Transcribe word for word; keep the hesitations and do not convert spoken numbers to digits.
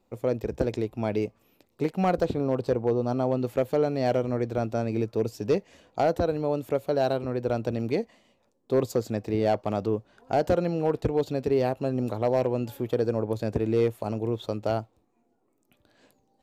Profile ಅಂತ ಇರುತ್ತಲ್ಲ click ಮಾಡಿ. ಕ್ಲಿಕ್ ಮಾಡಿದ ತಕ್ಷಣ ನೋಡ್ತಾ ಇರ್ಬೋದು ನನ್ನ ಒಂದು ಪ್ರೊಫೈಲನ್ನು ಯಾರು ನೋಡಿದ್ರ ಅಂತ ನನಗೆ ಇಲ್ಲಿ ತೋರಿಸ್ತಿದೆ. ಅದೇ ಥರ ನಿಮ್ಮ ಒಂದು ಪ್ರೊಫೈಲ್ ಯಾರು ನೋಡಿದ್ರ ಅಂತ ನಿಮಗೆ ತೋರಿಸೋ ಸ್ನೇಹಿತರೆ ಈ ಆ್ಯಪ್ ಅನ್ನೋದು. ಅದೇ ಥರ ನಿಮ್ಗೆ ನೋಡ್ತಿರ್ಬೋದು ಸ್ನೇಹಿತರೆ ಈ ಆ್ಯಪ್ನಲ್ಲಿ ನಿಮ್ಗೆ ಹಲವಾರು ಒಂದು ಫ್ಯೂಚರ್ ಇದೆ ನೋಡ್ಬೋದು ಸ್ನೇಹಿತರೆ. ಇಲ್ಲಿ ಫನ್ ಗ್ರೂಪ್ಸ್ ಅಂತ